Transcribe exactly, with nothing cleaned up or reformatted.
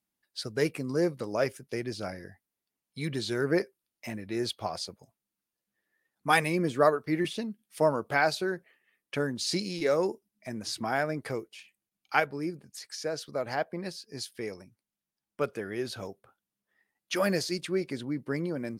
so they can live the life that they desire. You deserve it, and it is possible. My name is Robert Peterson, former pastor turned C E O and the smiling coach. I believe that success without happiness is failing, but there is hope. Join us each week as we bring you an